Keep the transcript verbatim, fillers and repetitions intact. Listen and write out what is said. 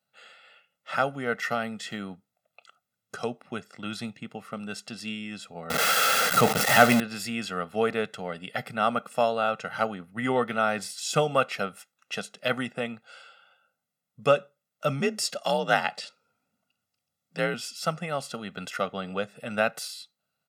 how we are trying to cope with losing people from this disease, or cope with having the disease or avoid it, or the economic fallout, or how we reorganize so much of just everything. But amidst all that, there's something else that we've been struggling with, and that's